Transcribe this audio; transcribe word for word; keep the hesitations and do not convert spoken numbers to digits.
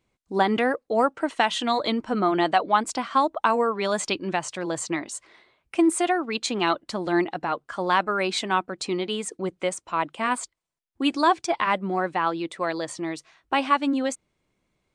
lender, or professional in Pomona that wants to help our real estate investor listeners, consider reaching out to learn about collaboration opportunities with this podcast. We'd love to add more value to our listeners by having you